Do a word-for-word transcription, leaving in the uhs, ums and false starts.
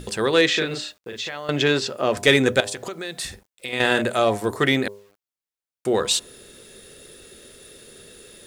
to relations, the challenges of getting the best equipment, and of recruiting force.